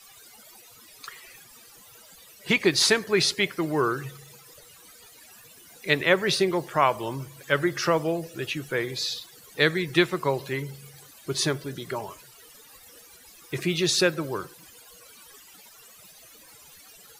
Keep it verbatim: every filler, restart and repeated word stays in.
He could simply speak the word, and every single problem, every trouble that you face, every difficulty would simply be gone. If he just said the word.